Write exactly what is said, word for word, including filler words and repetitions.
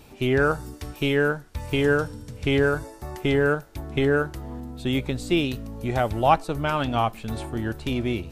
here, here, here, here, here, here. So you can see you have lots of mounting options for your T V.